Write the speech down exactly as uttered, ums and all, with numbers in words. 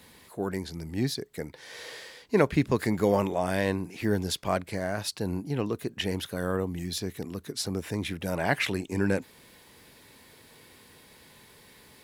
recordings and the music. And, you know, people can go online here in this podcast and, you know, look at James Gallardo music and look at some of the things you've done. Actually, Internet